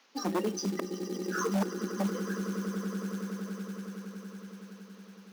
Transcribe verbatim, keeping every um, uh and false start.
de l'équipe.